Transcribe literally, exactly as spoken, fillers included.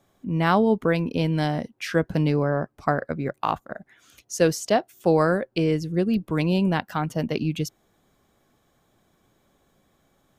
Now we'll bring in the Tripreneur part of your offer. So step four is really bringing that content that you just